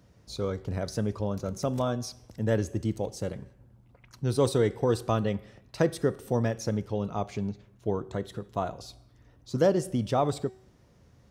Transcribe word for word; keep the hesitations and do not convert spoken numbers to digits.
So it can have semicolons on some lines, and that is the default setting. There's also a corresponding TypeScript format semicolon option for TypeScript files. So that is the JavaScript